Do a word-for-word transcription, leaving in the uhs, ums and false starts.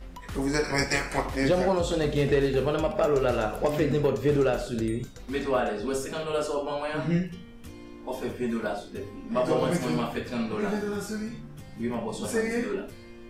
Vous êtes maintenant. J'aime qu'on sonne qui est intelligent. Pendant ma parole là là, on fait n'importe vingt dollars sur lui. Mets-toi à l'aise. Ouais, cinquante dollars sur le bon moyen. On fait vingt dollars sur lui. Ma bonne moi m'a fait trente dollars. Oui, ma bonne soixante dollars.